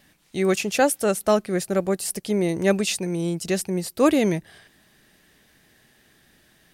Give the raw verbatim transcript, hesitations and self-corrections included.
И очень часто, сталкиваясь на работе с такими необычными и интересными историями,